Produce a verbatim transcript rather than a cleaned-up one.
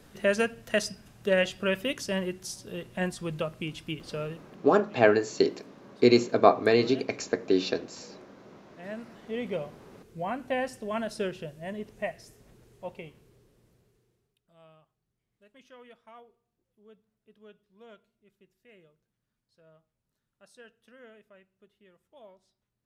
It has a test dash prefix and it uh, ends with .php. So one parent said it is about managing expectations. And here you go. One test, one assertion, and it passed. Okay. Uh, let me show you how would it would look if it failed. So assert true if I put here false.